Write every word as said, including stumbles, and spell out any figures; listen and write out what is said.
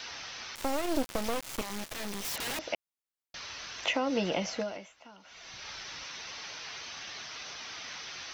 Foreign diplomacy can be swift, charming as well as tough.